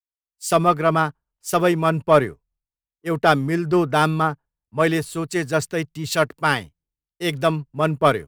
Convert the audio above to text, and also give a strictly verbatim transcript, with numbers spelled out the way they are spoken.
समग्रमा सबै मन पऱ्यो। एउटा मिल्दो दाममा मैले सोचे जस्तै टिसर्ट पाएँ, एकदम मन पऱ्यो।